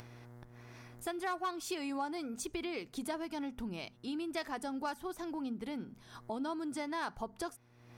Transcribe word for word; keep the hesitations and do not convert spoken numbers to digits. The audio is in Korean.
산드라 황 시의원은 십일 일 기자회견을 통해 이민자 가정과 소상공인들은 언어 문제나 법적